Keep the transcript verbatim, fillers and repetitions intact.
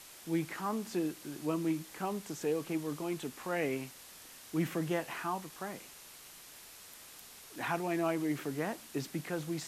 we come to, when we come to say, okay, we're going to pray, we forget how to pray. How do I know we forget? It's because we